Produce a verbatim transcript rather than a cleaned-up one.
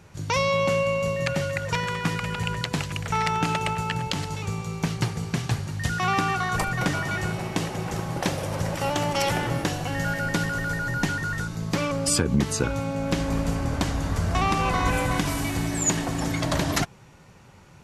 Sedmica.